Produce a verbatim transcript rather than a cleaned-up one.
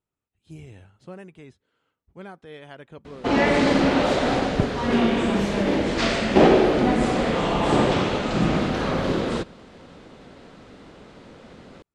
Yeah. So in any case, went out there, had a couple of.